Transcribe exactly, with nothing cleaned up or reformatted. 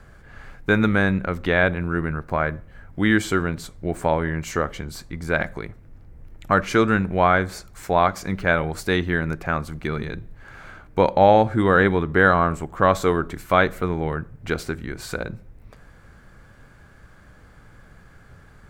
Then the men of Gad and Reuben replied, "We, your servants, will follow your instructions exactly. Our children, wives, flocks, and cattle will stay here in the towns of Gilead. But all who are able to bear arms will cross over to fight for the Lord, just as you have said."